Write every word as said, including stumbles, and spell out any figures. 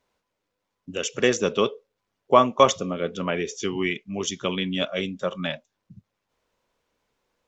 Després de tot, quant costa emmagatzemar i distribuir música en línia a Internet?